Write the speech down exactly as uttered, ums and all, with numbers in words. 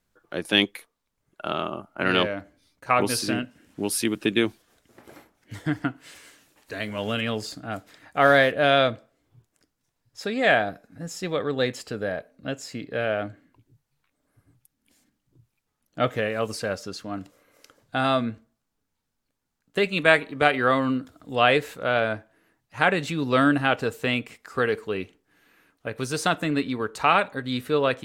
I think. Uh, I don't yeah. know. Cognizant. We'll see, we'll see what they do. Dang millennials. Uh, all right. Uh, so, yeah, let's see what relates to that. Let's see. Uh, okay, I'll just ask this one. Um, thinking back about your own life, uh, how did you learn how to think critically? Like, was this something that you were taught, or do you feel like